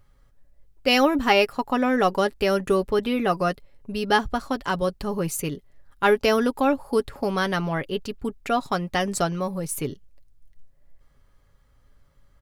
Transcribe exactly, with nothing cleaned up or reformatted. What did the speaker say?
তেওঁৰ ভায়েকসকলৰ লগত তেওঁ দ্ৰৌপদীৰ লগত বিবাহপাশত আবদ্ধ হৈছিল আৰু তেওঁলোকৰ সুতসোমা নামৰ এটি পুত্ৰ সন্তান জন্ম হৈছিল।